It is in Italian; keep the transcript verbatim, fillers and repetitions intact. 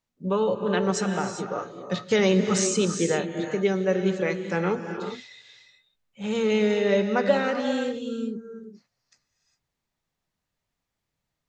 Boh, un anno sabbatico, perché è impossibile, perché devo andare di fretta, no? E magari